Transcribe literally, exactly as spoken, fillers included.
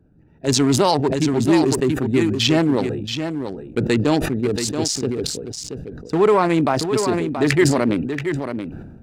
As a result, what As people a result, do is they forgive generally, generally, but they don't forgive, they specifically. Don't forgive specifically. So what do I mean by specific? I mean by Here's specific. what I mean. Here's what I mean.